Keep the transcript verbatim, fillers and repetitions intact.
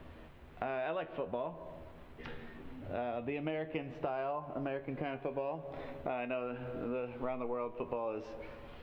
Uh, I like football. Uh, the American style, American kind of football. Uh, I know the, around the world football is